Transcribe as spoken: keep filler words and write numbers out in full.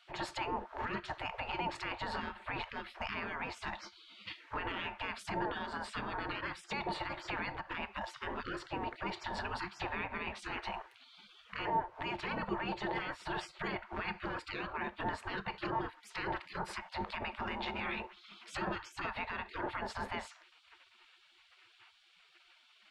interesting right at the beginning stages of, re of the A O research, when I gave seminars and so on, and I have students who actually read the papers and were asking me questions, and it was actually very, very exciting. And the attainable region has sort of spread way past our group and has now become a standard concept in chemical engineering. So much so, if you go to conferences, there's